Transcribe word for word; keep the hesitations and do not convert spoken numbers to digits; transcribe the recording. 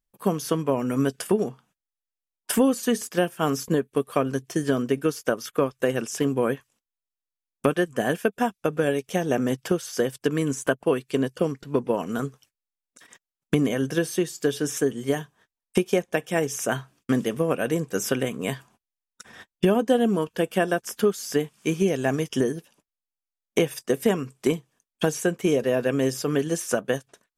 kom som barn nummer två. Två systrar fanns nu på Karl tionde Gustavs gata i Helsingborg. Var det därför pappa började kalla mig Tusse efter minsta pojken i Tomtebobarnen? Min äldre syster Cecilia fick heta Kajsa, men det varade inte så länge. Jag däremot har kallats Tusse i hela mitt liv. Efter femtio presenterade jag mig som Elisabeth